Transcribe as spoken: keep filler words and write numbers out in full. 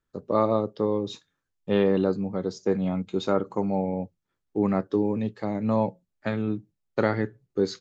zapatos, eh, las mujeres tenían que usar como una túnica, no el traje pues